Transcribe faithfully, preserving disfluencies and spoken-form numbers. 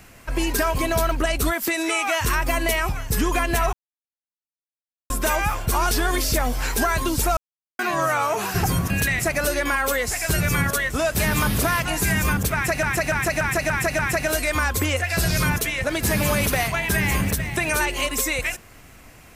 I be dunking on a Blake Griffin, nigga. I got now, you got no. All jury show, ride through so in a row. Take a look at my wrist. Look at my pockets. Take a, take a, take a, take a, take a, take a look at my bitch. Let me take them way back. Thinking like eighty-six.